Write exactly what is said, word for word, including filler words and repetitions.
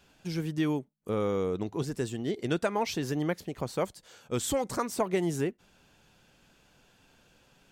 de jeux vidéo euh, donc aux États-Unis, et notamment chez ZeniMax Microsoft, euh, sont en train de s'organiser